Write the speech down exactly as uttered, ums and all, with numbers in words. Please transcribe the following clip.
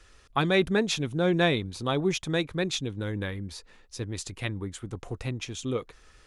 "I made mention of no names, and I wish to make mention of no names," said Mister Kenwigs with a portentous look.